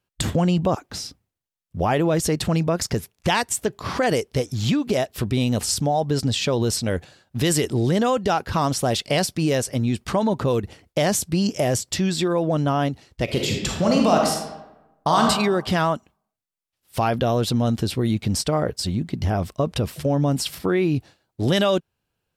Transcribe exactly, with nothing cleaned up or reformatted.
twenty bucks. Why do I say twenty bucks? Because that's the credit that you get for being a small business show listener. Visit linode.com slash SBS and use promo code S B S two zero one nine. That gets you twenty bucks onto your account. five dollars a month is where you can start. So you could have up to four months free. Linode.